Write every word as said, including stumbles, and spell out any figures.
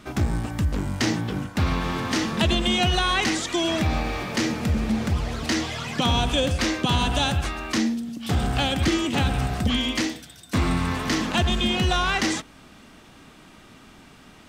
Er det nye leitsko? Badet, badet. And be happy. Er det nye leitsko?